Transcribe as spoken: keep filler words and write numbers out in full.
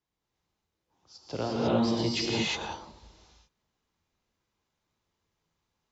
Странное местечко.